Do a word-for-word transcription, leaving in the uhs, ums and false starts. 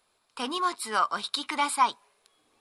手荷物をお引きください。